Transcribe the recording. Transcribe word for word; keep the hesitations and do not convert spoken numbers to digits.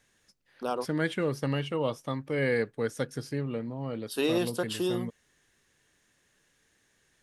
Se claro. me ha hecho, se me ha hecho bastante, pues, accesible, ¿no? El Sí, estarlo está chido. utilizando.